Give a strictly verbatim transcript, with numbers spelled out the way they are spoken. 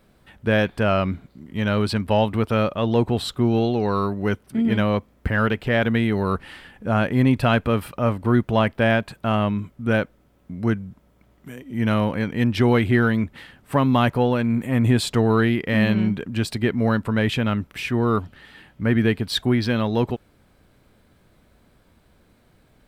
that, um, you know, is involved with a, a local school or with, mm-hmm. you know, a parent academy or uh, any type of, of group like that, um, that would, you know, enjoy hearing from Michael and, and his story, and mm-hmm. just to get more information, I'm sure maybe they could squeeze in a local